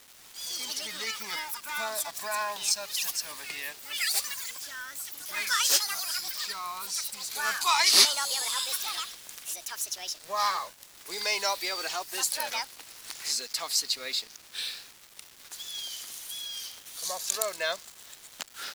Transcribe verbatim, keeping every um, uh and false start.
Seems to be leaking a, a brown substance over here. Jaws. He's gonna bite. We may not be able to help this turtle. This is a tough situation. Wow. We may not be able to help this turtle. This is a tough situation. Come off the road now.